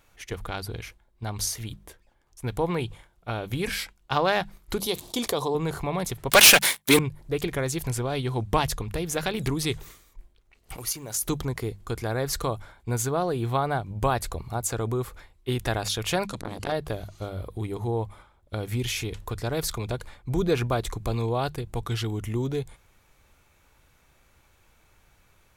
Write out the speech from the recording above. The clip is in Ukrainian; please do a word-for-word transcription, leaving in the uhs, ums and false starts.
що вказуєш нам світ. Це не повний е, вірш, але тут є кілька головних моментів. По-перше, він декілька разів називає його батьком. Та й взагалі, друзі, усі наступники Котляревського називали Івана батьком. А це робив і Тарас Шевченко, пам'ятаєте, е, у його е, вірші Котляревському, так? «Будеш, батьку, панувати, поки живуть люди».